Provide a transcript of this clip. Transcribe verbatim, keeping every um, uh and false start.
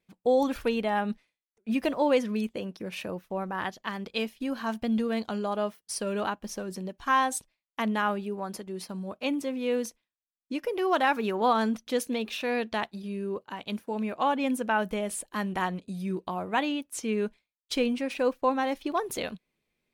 all the freedom. You can always rethink your show format. And if you have been doing a lot of solo episodes in the past and now you want to do some more interviews, you can do whatever you want. Just make sure that you uh, inform your audience about this, and then you are ready to change your show format if you want to.